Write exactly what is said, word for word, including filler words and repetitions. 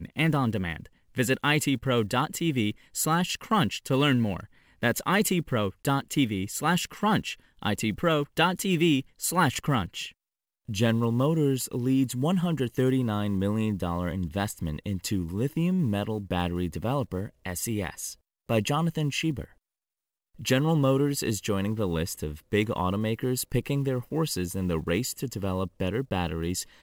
and on demand. Visit itpro.tv slash crunch to learn more. That's itpro.tv slash crunch. itpro.tv slash crunch. General Motors leads one hundred thirty-nine million dollars investment into lithium metal battery developer S E S by Jonathan Schieber. General Motors is joining the list of big automakers picking their horses in the race to develop better batteries